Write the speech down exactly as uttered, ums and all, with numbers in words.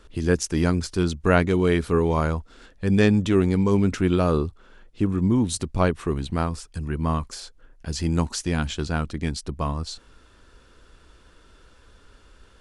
He lets the youngsters brag away for a while, and then, during a momentary lull, he removes the pipe from his mouth and remarks, as he knocks the ashes out against the bars,